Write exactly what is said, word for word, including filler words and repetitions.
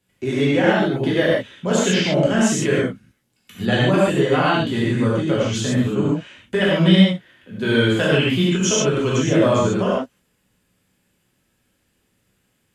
est légal au Québec. Moi, ce que je comprends, c'est que la loi fédérale qui a été votée par Justin Trudeau permet de fabriquer toutes sortes de produits à base de pot.